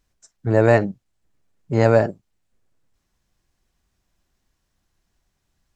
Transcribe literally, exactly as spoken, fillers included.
اليابان. اليابان.